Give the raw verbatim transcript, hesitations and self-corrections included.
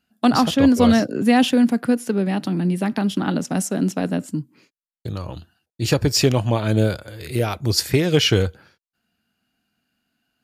Und auch schön, so eine sehr schön verkürzte Bewertung, denn die sagt dann schon alles, weißt du, in zwei Sätzen. Genau. Ich habe jetzt hier nochmal eine eher atmosphärische